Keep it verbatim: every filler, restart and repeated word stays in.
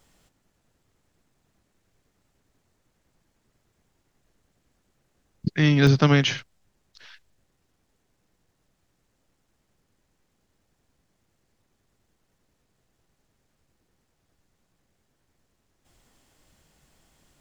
Sim, exatamente.